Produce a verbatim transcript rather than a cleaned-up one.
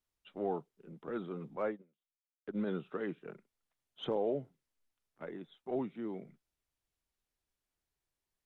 for in President Biden's administration. So I suppose you